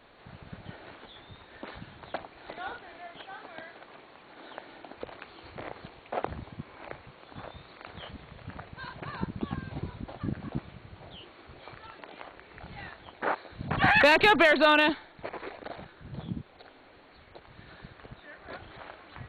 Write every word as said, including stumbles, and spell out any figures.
Back up, Arizona.